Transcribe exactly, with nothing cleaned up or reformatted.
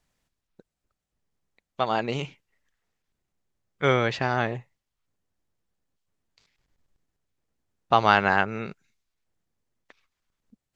ประมาณนี้เออใช่ประมาณนั้น